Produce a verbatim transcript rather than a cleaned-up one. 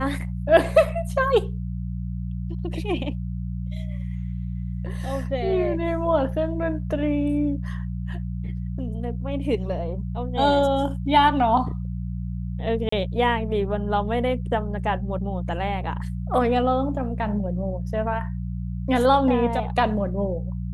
อ่ะใช่โอเคโอเคอยู่ในหมวดเครื่องดนตรีนึกไม่ถึงเลยโอเคเออยากเนาะโอเคยากดีมันเราไม่ได้จำกัดหมวดหมู่แต่แรกอ่ะโอ้ยงั้นเราต้องจำกัดหมวดหมู่ใช่ปะงั้นรอบใช่นี้จำกัดหมวดหมู่